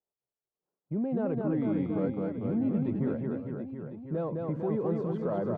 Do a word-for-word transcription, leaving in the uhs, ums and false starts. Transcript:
You may not agree, but you needed to hear it. Now, before you unsubscribe,